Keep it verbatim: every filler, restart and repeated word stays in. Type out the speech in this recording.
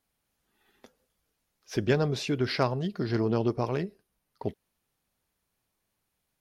C'est bien à monsieur de Charny que j'ai l'honneur de parler ?